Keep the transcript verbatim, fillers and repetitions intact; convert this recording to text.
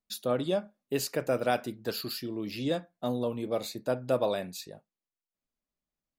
Història, és catedràtic de Sociologia en la Universitat de València.